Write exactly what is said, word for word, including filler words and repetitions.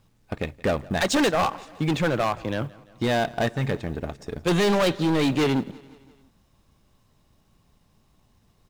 Okay, go. Next. I turned it off. You can turn it off, you know? Yeah, I think I turned it off too. But then, like, you know, you get in...